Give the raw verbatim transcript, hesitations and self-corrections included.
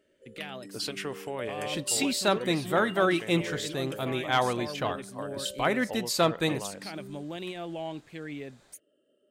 The galaxy. The Central Foyer. Should see something very, very interesting on the hourly chart. The spider did something. This kind of millennia-long period